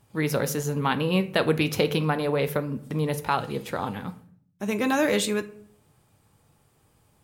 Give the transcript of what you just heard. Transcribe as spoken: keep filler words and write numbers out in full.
resources and money that would be taking money away from the municipality of Toronto. I think another issue with